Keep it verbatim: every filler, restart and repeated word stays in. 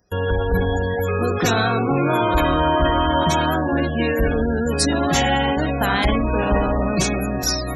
We'll come along with you to where the vine grows.